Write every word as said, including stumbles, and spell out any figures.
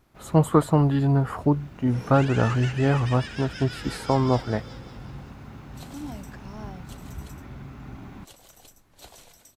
cent soixante-dix-neuf route du Bas de la Rivière, vingt-neuf mille six cents Morlaix